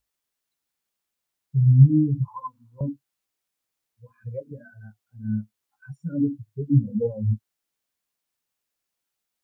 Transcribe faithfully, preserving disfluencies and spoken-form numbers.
كمية عربيات وحاجات. أنا أنا حاسس إن أنا كنت في فيلم الموضوع ده.